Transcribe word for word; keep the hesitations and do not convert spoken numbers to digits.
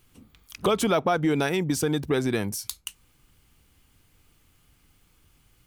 Godswill Akpabio na im be Senate President.